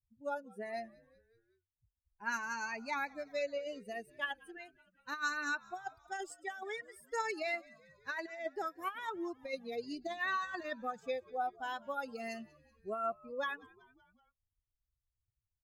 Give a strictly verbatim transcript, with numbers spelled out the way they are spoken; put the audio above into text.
błądzę, a jak wylezę z karczmy, a pod kościołem stoję, ale do chałupy nie idę, ale bo się chłopa boję. Łopiłam